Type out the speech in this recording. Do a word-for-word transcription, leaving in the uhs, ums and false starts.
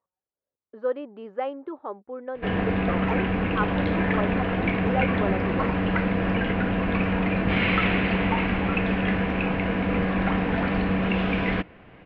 যদি ডিজাইনটো সম্পূৰ্ণ নিখুঁত নহয় আপুনি পইচাটো ঘূৰাই দিব লাগিব